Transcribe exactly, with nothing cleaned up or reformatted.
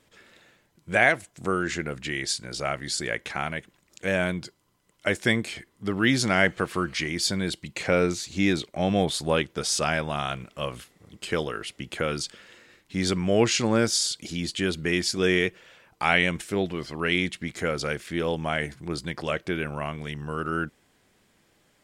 That version of Jason is obviously iconic. And I think the reason I prefer Jason is because he is almost like the Cylon of killers, because he's emotionless. He's just basically, I am filled with rage because I feel my was neglected and wrongly murdered.